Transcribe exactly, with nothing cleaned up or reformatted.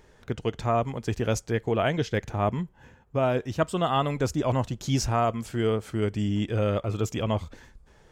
gedrückt haben und sich die Rest der Kohle eingesteckt haben. Weil ich habe so eine Ahnung, dass die auch noch die Keys haben für, für die, äh, also dass die auch noch